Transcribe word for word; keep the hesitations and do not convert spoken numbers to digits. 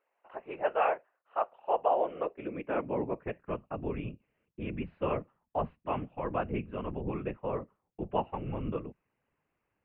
আশী হাজাৰ সাতশ বাৱন্ন কিলোমিটাৰ বৰ্গ ক্ষেত্ৰত আৱৰি ই বিশ্বৰ অষ্টম সৰ্বাধিক জনবহুল দেশৰ উপসংমণ্ডলো।